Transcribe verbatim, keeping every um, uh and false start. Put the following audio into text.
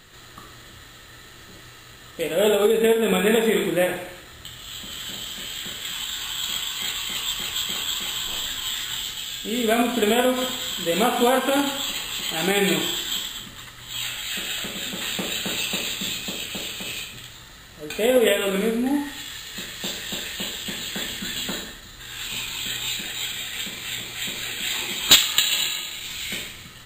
Pero ahora lo voy a hacer de manera circular. Y vamos primero de más fuerza a menos. Altero y hago lo mismo.